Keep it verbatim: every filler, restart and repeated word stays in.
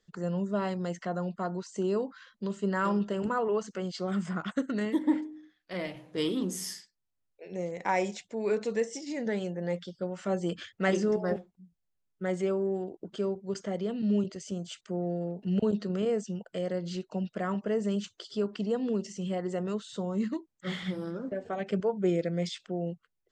A coisa não vai, mas cada um paga o seu. No final não tem uma louça pra gente lavar, né? É, bem isso. É, aí, tipo, eu tô decidindo ainda, né, o que que eu vou fazer. O que Mas que tu vai. o, mas eu, o que eu gostaria muito, assim, tipo, muito mesmo, era de comprar um presente que eu queria muito, assim, realizar meu sonho. Aham. Vai falar que é bobeira, mas, tipo,